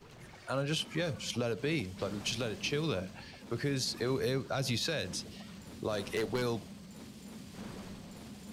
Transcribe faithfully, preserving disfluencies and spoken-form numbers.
and I just yeah, just let it be, like just let it chill there, because it, it, as you said, like it will